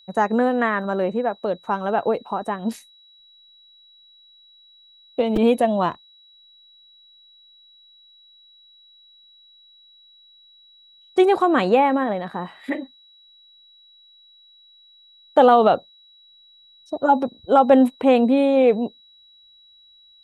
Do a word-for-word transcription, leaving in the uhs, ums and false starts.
จากเนิ่นนานมาเลยที่แบบเปิดฟังแล้วแบบโอ๊ยเพราะจังเป็นอยู่ที่จังหวะจริงๆความหมายแย่มากเลยนะคะแต่เราแบบเราเราเป็นเพลงที่